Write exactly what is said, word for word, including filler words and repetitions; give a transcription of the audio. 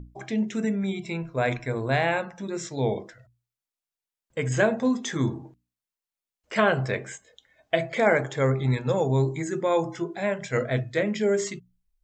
walked into the meeting like a lamb to the slaughter. Example two. Context. A character in a novel is about to enter a dangerous situation